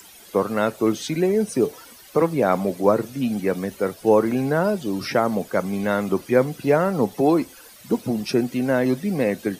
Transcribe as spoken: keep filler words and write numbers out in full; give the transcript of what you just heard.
Tornato il silenzio, proviamo guardinghi a metter fuori il naso, usciamo camminando pian piano, poi, dopo un centinaio di metri,